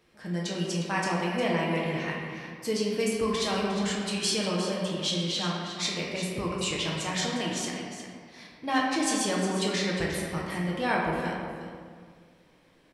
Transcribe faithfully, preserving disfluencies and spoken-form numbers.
可能就已经发酵得越来越厉害。最近 Facebook 上用户数据泄露的问题，事实上是给 Facebook 雪上加霜了一下。那这期节目就是本次访谈的第二部分。